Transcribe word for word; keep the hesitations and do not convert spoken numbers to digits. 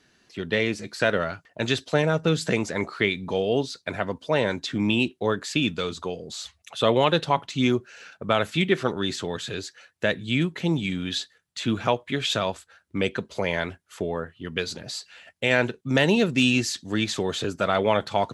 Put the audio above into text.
your days, et cetera, and just plan out those things and create goals and have a plan to meet or exceed those goals. So I want to talk to you about a few different resources that you can use to help yourself make a plan for your business. And many of these resources that I want to talk